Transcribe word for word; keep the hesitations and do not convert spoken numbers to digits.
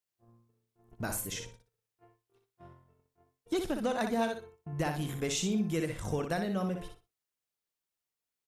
بسته شد. یک مقدار اگر دقیق بشیم گره خوردن نام